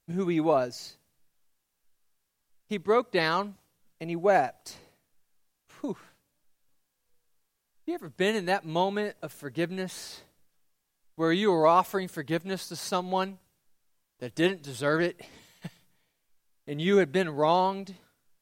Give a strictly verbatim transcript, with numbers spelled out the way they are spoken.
who he was. He broke down and he wept. Whew. You ever been in that moment of forgiveness where you were offering forgiveness to someone that didn't deserve it and you had been wronged